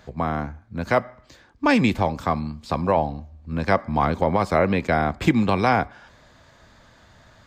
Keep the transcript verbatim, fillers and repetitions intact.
ออกมานะครับไม่มีทองคำสำรองนะครับหมายความว่าสหรัฐอเมริกาพิมพ์ดอลลาร์